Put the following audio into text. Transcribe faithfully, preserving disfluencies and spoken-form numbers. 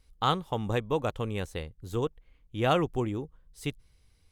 আন সম্ভাৱ্য গাঁথনি আছে য'ত ইয়াৰ উপৰিও চিত্ৰ